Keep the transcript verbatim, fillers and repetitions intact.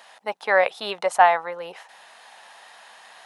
The curate heaved a sigh of relief.